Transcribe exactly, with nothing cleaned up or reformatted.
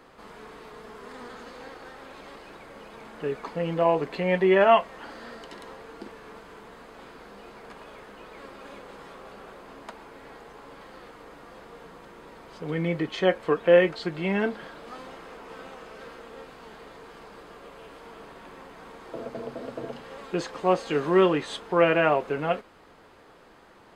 They've cleaned all the candy out. So we need to check for eggs again. This cluster is really spread out. They're not